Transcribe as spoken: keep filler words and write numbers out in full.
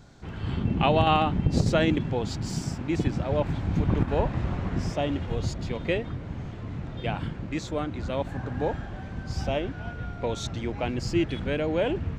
our signposts. This is our football signpost, okay? Yeah, this one is our football signpost. You can see it very well.